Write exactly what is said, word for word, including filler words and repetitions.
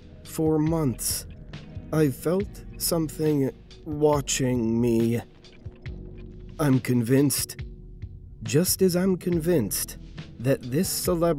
For months, I felt something watching me. I'm convinced, just as I'm convinced, that this celebrity